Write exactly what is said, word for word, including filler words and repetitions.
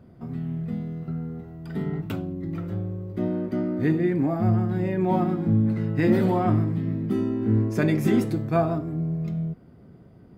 Et moi, et moi, et moi, ça n'existe pas.